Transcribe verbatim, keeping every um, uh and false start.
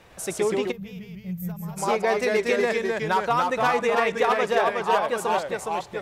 Security के भी इंतजाम किए गए थे, लेकिन नाकाम दिखाई दे रहा है। क्या वजह है, आप क्या समझते हैं?